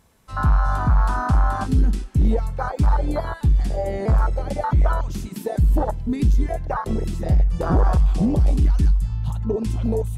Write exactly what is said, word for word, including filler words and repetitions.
Yaga ya ya, yaga ya ya. She said fuck me, she damn me said. My gal, I don't know.